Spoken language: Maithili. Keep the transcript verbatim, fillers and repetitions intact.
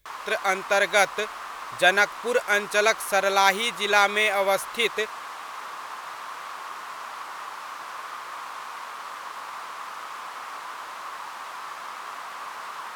अंतर्गत जनकपुर अंचलक सरलाही जिलामे अवस्थित